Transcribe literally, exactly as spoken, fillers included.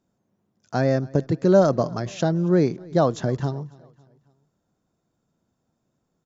I am particular about my Shan Rui Yao Cai Tang.